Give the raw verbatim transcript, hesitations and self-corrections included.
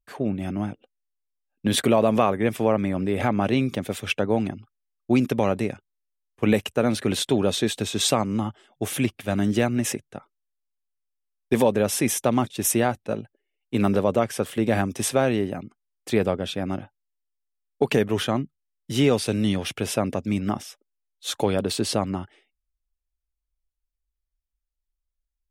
Kon N H L. Nu skulle Adam Wallgren få vara med om det i hemmarinken för första gången. Och inte bara det. På läktaren skulle stora syster Susanna och flickvännen Jenny sitta. Det var deras sista match i Seattle innan det var dags att flyga hem till Sverige igen, tre dagar senare. Okej brorsan, ge oss en nyårspresent att minnas, skojade Susanna